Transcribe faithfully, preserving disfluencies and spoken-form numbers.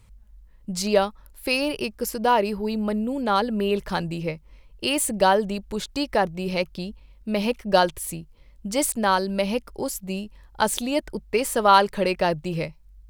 ਜੀਆ ਫਿਰ ਇੱਕ ਸੁਧਾਰੀ ਹੋਈ ਮਨੂ ਨਾਲ ਮੇਲ ਖਾਂਦੀ ਹੈ, ਇਸ ਗੱਲ ਦੀ ਪੁਸ਼ਟੀ ਕਰਦੀ ਹੈ ਕਿ ਮਹਿਕ ਗਲਤ ਸੀ, ਜਿਸ ਨਾਲ ਮਹਿਕ ਉਸ ਦੀ ਅਸਲੀਅਤ ਉੱਤੇ ਸਵਾਲ ਖੜ੍ਹੇ ਕਰਦੀ ਹੈ।